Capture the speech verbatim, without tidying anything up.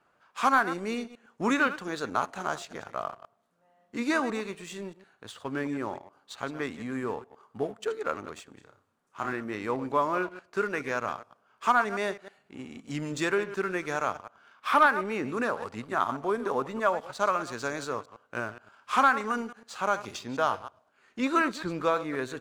하나님이 우리를 통해서 나타나시게 하라. 이게 우리에게 주신 소명이요, 삶의 이유요, 목적이라는 것입니다. 하나님의 영광을 드러내게 하라. 하나님의 임재를 드러내게 하라. 하나님이 눈에 어딨냐, 안 보이는데 어딨냐고 살아가는 세상에서 하나님은 살아계신다. 이걸 증거하기 위해서